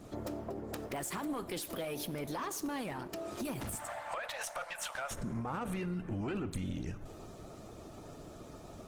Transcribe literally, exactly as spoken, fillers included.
Das Hamburg-Gespräch mit Lars Meyer. Jetzt. Heute ist bei mir zu Gast Marvin Willoughby.